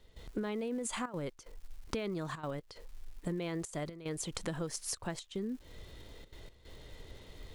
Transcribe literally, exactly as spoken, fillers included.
"My name is Howitt, Daniel Howitt," the man said in answer to the host's question.